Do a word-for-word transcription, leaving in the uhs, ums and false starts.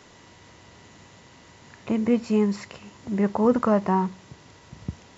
лебединский бегут года